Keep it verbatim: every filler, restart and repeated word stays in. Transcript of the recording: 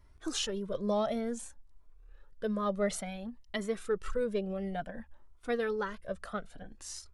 He'll show you what law is," the mob were saying, as if reproving one another for their lack of confidence.